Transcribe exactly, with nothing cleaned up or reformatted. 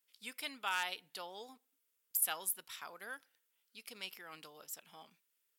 You can buy, Dole sells the powder. You can make your own Dole Whips at home.